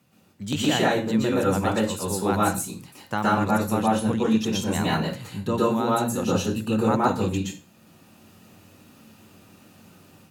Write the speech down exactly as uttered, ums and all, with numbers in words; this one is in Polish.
Dzisiaj będziemy rozmawiać o Słowacji. Tam bardzo ważne polityczne zmiany. Do władzy doszedł Igor Matowicz.